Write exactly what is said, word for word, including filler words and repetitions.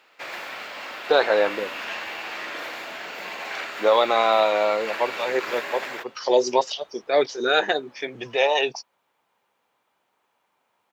قلت لك عليها امبارح. لو انا برضه هيك فتره كنت خلاص بصحى وبتاع سلام في البداية.